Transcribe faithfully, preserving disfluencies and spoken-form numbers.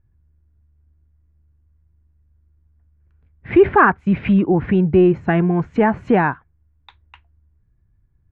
FIFA ti fi òfin de Simon Sciascia.